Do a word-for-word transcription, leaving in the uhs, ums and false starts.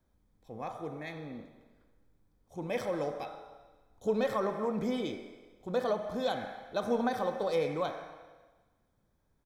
ผมว่าคุณแม่งคุณไม่เคารพอ่ะคุณไม่เคารพรุ่นพี่คุณไม่เคารพเพื่อนแล้วคุณก็ไม่เคารพตัวเองด้วย